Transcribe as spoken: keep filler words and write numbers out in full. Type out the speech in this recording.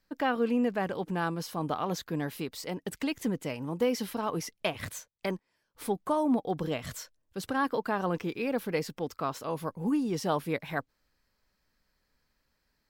Caroline bij de opnames van de Alleskunner V I Ps. En het klikte meteen, want deze vrouw is echt en volkomen oprecht. We spraken elkaar al een keer eerder voor deze podcast over hoe je jezelf weer her...